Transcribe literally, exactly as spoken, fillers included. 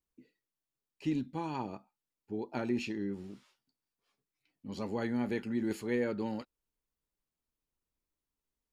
qu'il part pour aller chez vous. Nous envoyons avec lui le frère dont